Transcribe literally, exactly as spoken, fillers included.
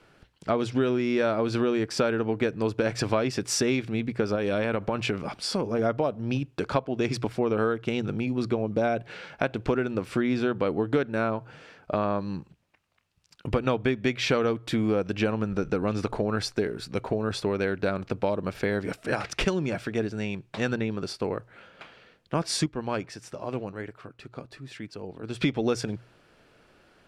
I was really, uh, I was really excited about getting those bags of ice. It saved me because I, I had a bunch of, I'm so like, I bought meat a couple days before the hurricane. The meat was going bad. I had to put it in the freezer, but we're good now. Um, but no, big, big shout out to uh, the gentleman that, that runs the corner stairs, the corner store there down at the bottom of Fairview. Oh, it's killing me. I forget his name and the name of the store. Not Super Mike's. It's the other one right across two, two streets over. There's people listening